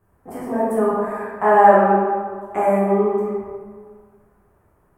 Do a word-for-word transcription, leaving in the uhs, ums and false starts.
which is mental. Um, and